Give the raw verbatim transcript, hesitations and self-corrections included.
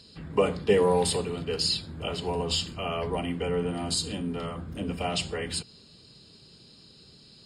but they were also doing this as well as uh, running better than us in the, in the fast breaks.